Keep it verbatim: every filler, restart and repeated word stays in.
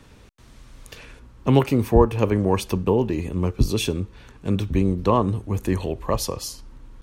I'm looking forward to having more stability in my position and being done with the whole process.